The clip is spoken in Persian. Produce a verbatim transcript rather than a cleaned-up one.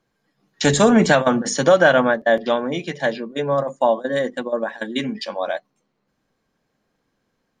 چطور میتوان به صدا درآمد در جامعه‌ای که تجربه ما را فاقد اعتبار و حقیر میشمارد؟